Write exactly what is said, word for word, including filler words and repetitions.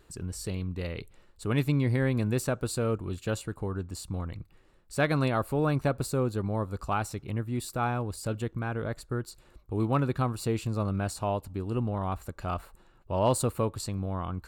in the same day. So anything you're hearing in this episode was just recorded this morning. Secondly, our full-length episodes are more of the classic interview style with subject matter experts, but we wanted the conversations on the mess hall to be a little more off the cuff, while also focusing more on